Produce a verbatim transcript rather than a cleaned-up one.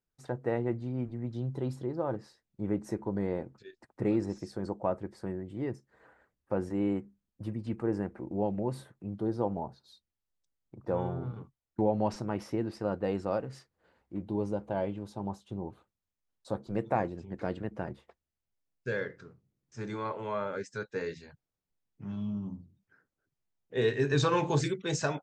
estratégia de dividir em três, três horas. Em vez de você comer Três três horas. refeições ou quatro refeições no dia, fazer, dividir, por exemplo, o almoço em dois almoços. Então, Ah, tu almoça mais cedo, sei lá, dez horas, e duas da tarde você almoça de novo. Só que metade, né? Metade, entendi. metade. Certo. Seria uma, uma estratégia. Hum. É, eu só não consigo pensar